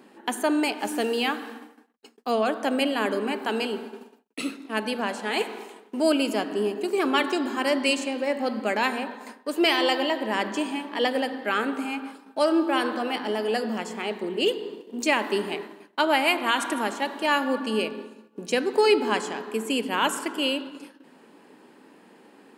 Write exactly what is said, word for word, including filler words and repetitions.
असम में असमिया और तमिलनाडु में तमिल आदि भाषाएं बोली जाती हैं। क्योंकि हमारा जो भारत देश है वह बहुत बड़ा है, उसमें अलग अलग राज्य हैं, अलग अलग प्रांत हैं और उन प्रांतों में अलग अलग भाषाएं बोली जाती हैं। अब है राष्ट्रभाषा क्या होती है। जब कोई भाषा किसी राष्ट्र के